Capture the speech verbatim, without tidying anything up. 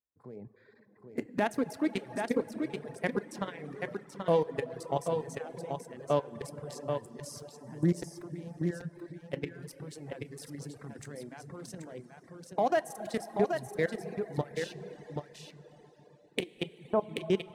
Queen. Queen. That's what's squeaky. That's what's squeaky. Every time, every time. Oh, there's also this happening. Oh, this person. Oh, this reason for being here, and maybe this person having this reason for betraying that person. Like that person. All that's just all that's very much, much. It, it, it, it